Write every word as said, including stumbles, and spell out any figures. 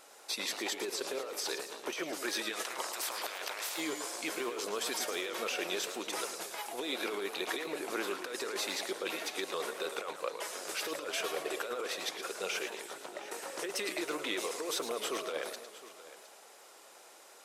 российской спецоперации. Почему президент осуждает Россию и превозносит свои отношения с Путиным? Выигрывает ли Кремль в результате российской политики Дональда Трампа? Что дальше в американо-российских отношениях? Эти и другие вопросы мы обсуждаем.